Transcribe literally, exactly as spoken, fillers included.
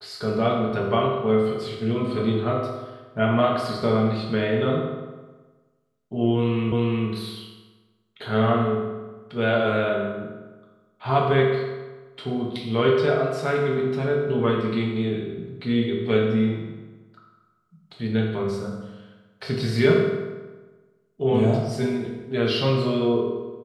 Skandal mit der Bank, wo er vierzig Millionen verdient hat. Er mag sich daran nicht mehr erinnern. Und, und keine Ahnung, ähm, Habeck tut Leute anzeigen im Internet, nur weil die gegen, ihr- gegen weil die, wie nennt man es denn, kritisieren und Ja. sind ja schon so